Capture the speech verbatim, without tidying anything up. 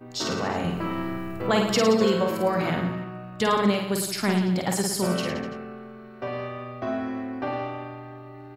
away. Like Jolie before him, Dominic was trained as a soldier.